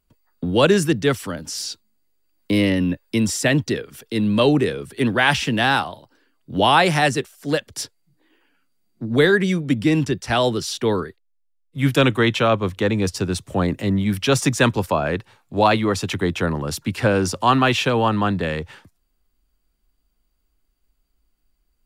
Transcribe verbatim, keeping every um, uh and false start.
what is the difference in incentive, in motive, in rationale? Why has it flipped? Where do you begin to tell the story? You've done a great job of getting us to this point, and you've just exemplified why you are such a great journalist. Because on my show on Monday,